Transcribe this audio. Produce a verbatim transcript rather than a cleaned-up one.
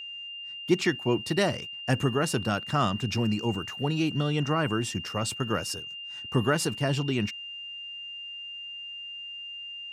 Get your quote today at Progressive dot com to join the over twenty-eight million drivers who trust Progressive. Progressive Casualty Insurance.